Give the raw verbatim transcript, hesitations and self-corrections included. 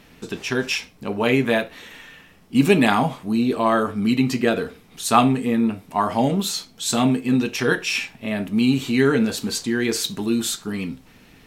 The church, a way that even now we are meeting together, some in our homes, some in the church, and me here in this mysterious blue screen.